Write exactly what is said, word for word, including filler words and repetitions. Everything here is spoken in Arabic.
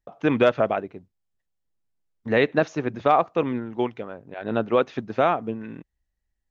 حطيت مدافع بعد كده، لقيت نفسي في الدفاع اكتر من الجون كمان. يعني انا دلوقتي في الدفاع بن